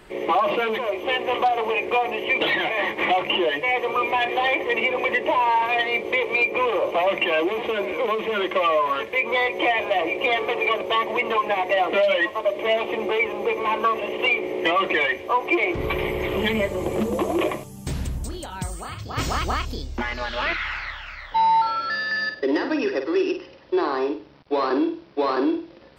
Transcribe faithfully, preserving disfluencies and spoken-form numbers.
I'll send, send somebody with a gun to shoot him. Okay. I stabbed him with my knife and hit him with the tire, and he bit me good. Okay, we'll send, we'll send a car over. Big red Cadillac. You can't miss it, got the back window knocked out. Right. I'm a passion blazing with my nose and seat. Okay. Okay. We are wacky. Wack, wack, wacky. nine one one. The number you have reached, nine one one.